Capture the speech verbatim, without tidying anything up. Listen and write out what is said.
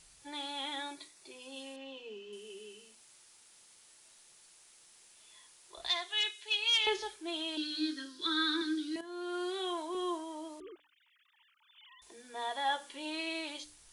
and deep. For every piece of me, the one you, another piece.